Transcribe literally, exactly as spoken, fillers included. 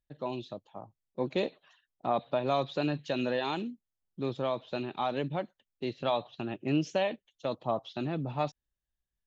कौन सा था? ओके। आ, पहला ऑप्शन है चंद्रयान, दूसरा ऑप्शन है आर्यभट्ट, तीसरा ऑप्शन है इनसैट, चौथा ऑप्शन है भास्कर।